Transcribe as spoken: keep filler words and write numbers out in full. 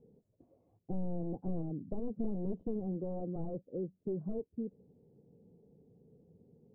And um, that is my mission and goal in life, is to help people